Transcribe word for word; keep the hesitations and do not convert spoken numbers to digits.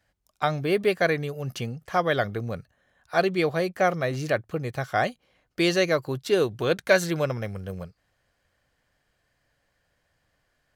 आं बे बेकारीनि उनथिं थाबायलांदोंमोन आरो बेवहाय गारनाय जिरादफोरनि थाखाय बे जायगाखौ जोबोद गाज्रि मोनामनाय मोनदोंमोन।